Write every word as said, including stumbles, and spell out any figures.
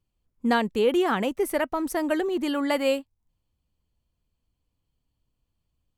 நான் தேடிய அனைத்து சிறப்பம்சங்களும் இதில் உள்ளதே